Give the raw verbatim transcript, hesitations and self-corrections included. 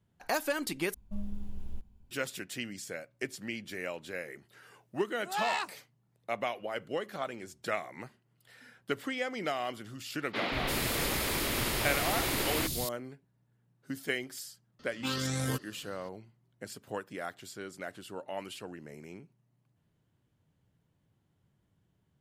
F M to get just your T V set. It's me, J L J. We're going to talk ah! about why boycotting is dumb, the pre-Emmy noms and who should have gotten it. And I'm the only one who thinks that you should support your show and support the actresses and actors who are on the show remaining.